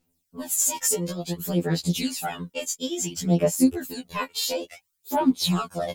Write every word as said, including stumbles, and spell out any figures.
With six indulgent flavors to choose from, it's easy to make a superfood-packed shake. From chocolate,